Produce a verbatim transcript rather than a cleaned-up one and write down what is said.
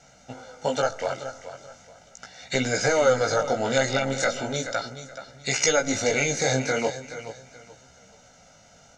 contractual. El deseo de nuestra comunidad islámica sunita es que las diferencias entre los